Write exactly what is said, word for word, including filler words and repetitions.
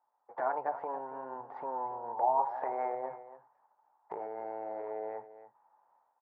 electrónica sin, sin voces, eh,